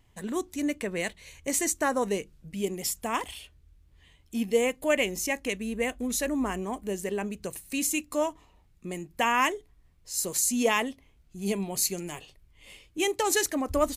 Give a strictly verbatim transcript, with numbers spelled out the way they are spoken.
Salud tiene que ver ese estado de bienestar y de coherencia que vive un ser humano desde el ámbito físico, mental, social y emocional. Y entonces, como todos